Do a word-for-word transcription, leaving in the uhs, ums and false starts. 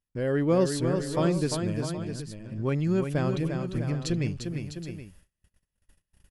Very well, Very sir. Well, find, this, find man, this man, and when you have found him, bring him to me. To me. To me.